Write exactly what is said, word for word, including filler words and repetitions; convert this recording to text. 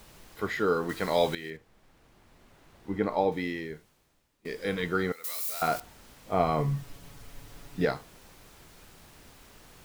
for sure we can all be we can all be in agreement about that. Um, yeah.